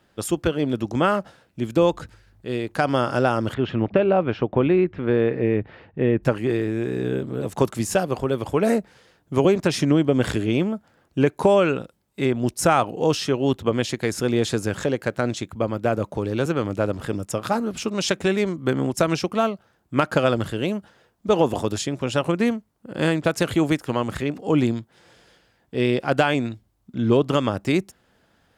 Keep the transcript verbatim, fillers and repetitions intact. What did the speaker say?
לסופרים, לדוגמה, לבדוק כמה עלה המחיר של נוטלה ושוקולית ואבקות כביסה וכו' וכו', ורואים את השינוי במחירים. לכל מוצר או שירות במשק הישראלי יש איזה חלק קטנצ'יק במדד הכולל הזה, במדד המחירים לצרכן, ופשוט משקללים בממוצע משוקלל מה קרה למחירים. ברוב החודשים, כמו שאנחנו יודעים, האינפלציה חיובית, כלומר מחירים עולים, עדיין לא דרמטית,